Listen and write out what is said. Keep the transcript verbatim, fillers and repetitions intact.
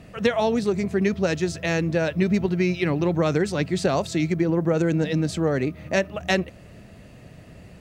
they're always looking for new pledges and uh, new people to be, you know, little brothers like yourself. So you could be a little brother in the in the sorority. And and